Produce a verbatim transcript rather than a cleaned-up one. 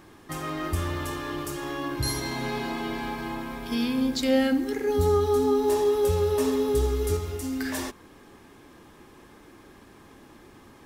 Idzie mrok.